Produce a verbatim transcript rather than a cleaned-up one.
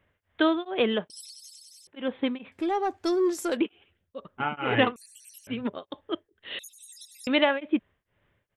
todo en los... pero se mezclaba todo el sonido. Ay. Era buenísimo. Primera vez y